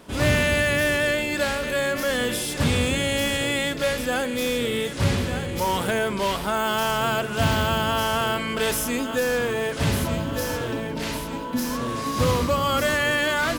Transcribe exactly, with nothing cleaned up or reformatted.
میرق مشکی بزنید، ماه محرم رسیده، دوباره از